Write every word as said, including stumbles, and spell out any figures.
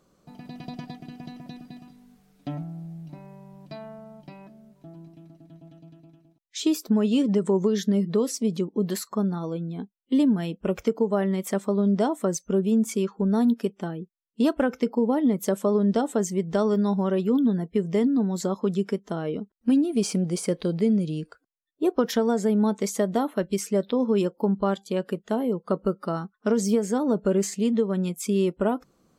Шість моїх дивовижних досвідів удосконалення. Лімей, практикувальниця Фалунь-Дафа з провінції Хунань, Китай. Я практикувальниця Фалунь-Дафа з віддаленого району на південному заході Китаю. Мені вісімдесят один рік. Я почала займатися дафа після того, як Компартія Китаю, ка пе ка, розв'язала переслідування цієї практики